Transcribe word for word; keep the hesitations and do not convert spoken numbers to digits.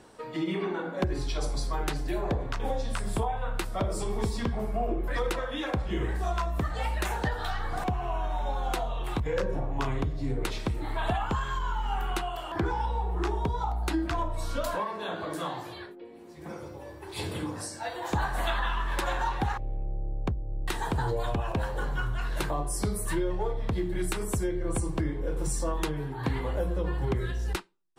И именно это сейчас мы с вами сделаем. Очень сексуально. Запусти губу. Только верхнюю. Это мои девочки. Ладно, погнал. Вау. Отсутствие логики и присутствие красоты. Это самое любимое. Это вы.